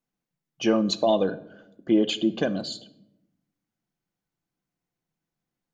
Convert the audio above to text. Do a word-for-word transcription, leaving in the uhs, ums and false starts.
Joan's father, a Ph.D. chemist.